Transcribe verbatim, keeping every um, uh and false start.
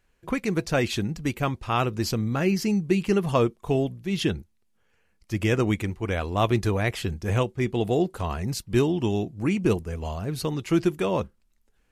A quick invitation to become part of this amazing beacon of hope called Vision. Together we can put our love into action to help people of all kinds build or rebuild their lives on the truth of God.